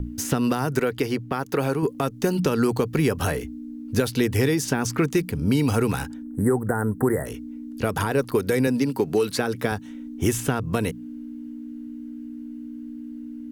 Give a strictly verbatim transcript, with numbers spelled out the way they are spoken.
संवाद र केही पात्रहरू अत्यन्त लोकप्रिय भए, जसले धेरै सांस्कृतिक मिमहरूमा योगदान पुर्याए र भारतको दैनन्दिनको बोलचालका हिस्सा बने।